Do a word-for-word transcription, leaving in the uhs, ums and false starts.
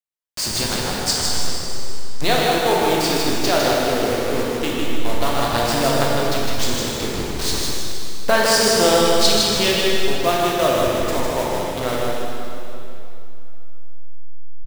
时间还很长。你要能够维持股价的一个稳定，哦，当然还是要看到经济市场这个事情。但是呢，今天我发现到了一个状况，那